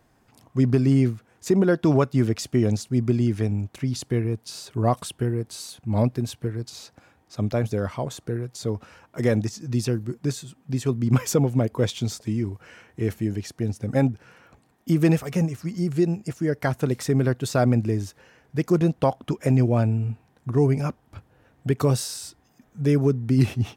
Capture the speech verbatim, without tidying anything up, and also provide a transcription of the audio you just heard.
We believe, similar to what you've experienced, we believe in tree spirits, rock spirits, mountain spirits. Sometimes there are house spirits. So again, this, these are this these will be my, some of my questions to you if you've experienced them. And even if again, if we even if we are Catholic, similar to Sam and Liz, they couldn't talk to anyone growing up because they would be